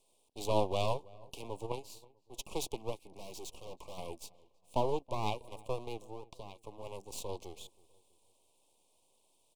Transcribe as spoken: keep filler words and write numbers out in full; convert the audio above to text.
"Is all well?" came a voice, which Crispin recognized as Colonel Pride's, followed by an affirmative reply from one of the soldiers.